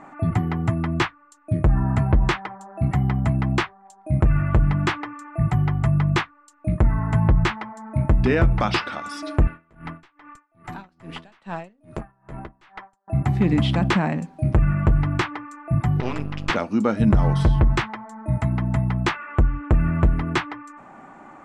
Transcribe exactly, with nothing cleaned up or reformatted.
Der Baschcast. Aus dem Stadtteil. Für den Stadtteil. Und darüber hinaus.